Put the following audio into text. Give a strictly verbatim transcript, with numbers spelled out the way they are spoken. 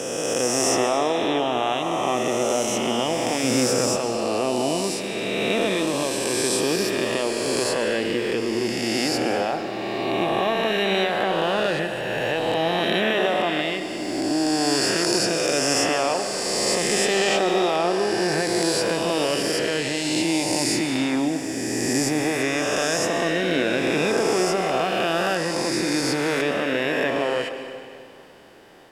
social e online, interação com esses alunos e também dos nossos professores, porque é o pessoal da equipe pelo grupo disso, tá? E com a pandemia acabando, a gente retoma imediatamente o cem por cento presencial, só que sem deixar de lado os recursos tecnológicos que a gente conseguiu desenvolver para essa pandemia, né? Tem muita coisa bacana a gente conseguiu desenvolver também tecnologicamente.